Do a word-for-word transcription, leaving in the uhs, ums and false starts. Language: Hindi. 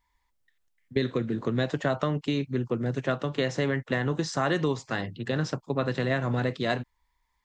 बिल्कुल, बिल्कुल। मैं तो चाहता हूँ कि बिल्कुल, मैं तो चाहता हूँ कि ऐसा इवेंट प्लान हो कि सारे दोस्त आएँ, ठीक है ना? सबको पता चले यार हमारा कि यार